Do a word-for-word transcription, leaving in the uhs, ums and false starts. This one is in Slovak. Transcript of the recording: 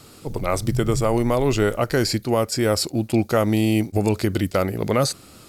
Lebo nás by teda zaujímalo, že aká je situácia s útulkami vo Veľkej Británii, lebo nás